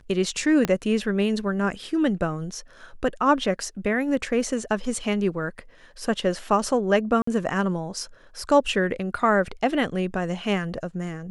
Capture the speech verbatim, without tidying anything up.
It is true that these remains were not human bones, but objects bearing the traces of his handiwork, such as fossil leg bones of animals, sculptured and carved evidently by the hand of man.